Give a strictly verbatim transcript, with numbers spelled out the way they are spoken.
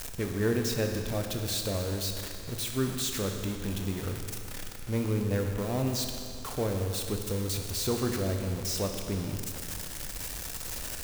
It reared its head to talk to the stars. Its roots struck deep into the earth, mingling their bronzed coils with those of the silver dragon that slept beneath.